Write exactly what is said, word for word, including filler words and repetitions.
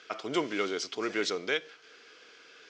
돈 좀 빌려줘 해서 돈을 빌려줬는데